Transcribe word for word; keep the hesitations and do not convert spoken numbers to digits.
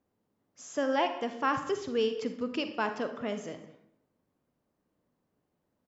select the fastest way to Bukit Batok Crescent